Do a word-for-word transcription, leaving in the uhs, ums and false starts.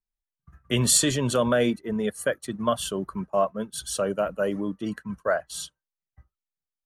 Incisions are made in the affected muscle compartments so that they will decompress.